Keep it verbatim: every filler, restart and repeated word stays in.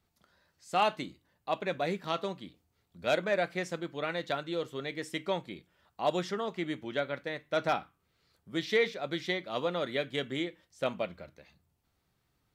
साथ ही अपने बही खातों की, घर में रखे सभी पुराने चांदी और सोने के सिक्कों की, आभूषणों की भी पूजा करते हैं तथा विशेष अभिषेक, हवन और यज्ञ भी संपन्न करते हैं।